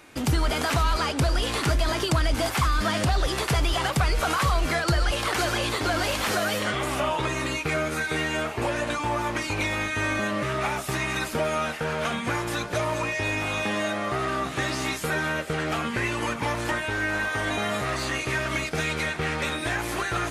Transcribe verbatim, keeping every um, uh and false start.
Do it at the bar like really, looking like he want a good time like really. Said he got a friend from my homegirl Lily, Lily, Lily, Lily. So many girls in here, where do I begin? I see this one, I'm about to go in. Then she said, I'm here with my friends. She got me thinking, and that's when I